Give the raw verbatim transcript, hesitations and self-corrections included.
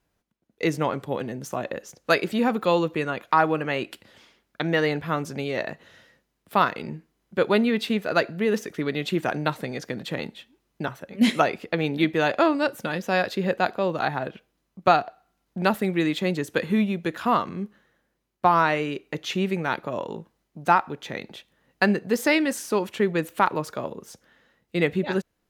is not important in the slightest. Like, if you have a goal of being like, I want to make a million pounds in a year, fine. But when you achieve that, like, realistically, when you achieve that, nothing is going to change. Nothing. Like, I mean, you'd be like, oh, that's nice. I actually hit that goal that I had. But nothing really changes. But who you become by achieving that goal, that would change. And the same is sort of true with fat loss goals. You know, people yeah. are